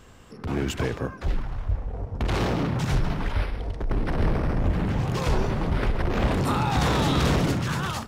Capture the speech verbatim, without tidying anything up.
Newspaper.